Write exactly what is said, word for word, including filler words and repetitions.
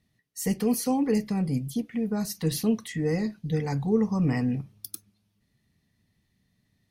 Cet ensemble est un des dix plus vastes sanctuaires de la Gaule romaine.